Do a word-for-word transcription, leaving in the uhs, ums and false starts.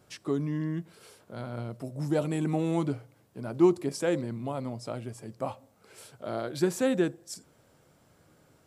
connu euh, pour gouverner le monde. Il y en a d'autres qui essayent, mais moi, non, ça, je n'essaye pas. Euh, j'essaye d'être